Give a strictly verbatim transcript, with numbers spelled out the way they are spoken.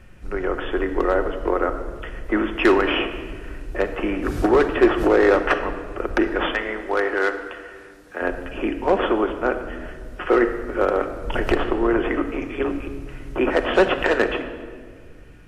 New York City, where I was brought up. He was Jewish, and he worked his way up from being a singing waiter, and he also was not very, uh, I guess the word is, he, he, he, he had such energy